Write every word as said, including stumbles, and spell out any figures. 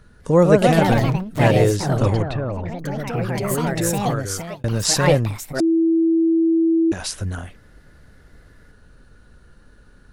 Or the, or the cabin, cabin, that is, the hotel, and the sand, pass the night.